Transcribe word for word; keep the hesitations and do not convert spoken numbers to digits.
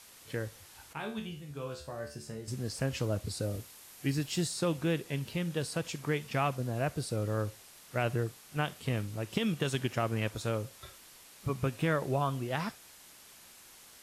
I would even go as far as to say it's an essential episode because it's just so good, and Kim does such a great job in that episode, or rather, not Kim. Like Kim does a good job in the episode, but but Garrett Wang, the act,